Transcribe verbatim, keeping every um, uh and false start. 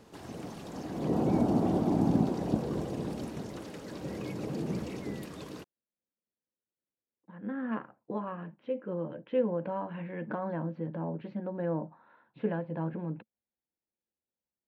啊，那哇，这个这个我倒还是刚了解到，我之前都没有去了解到这么多。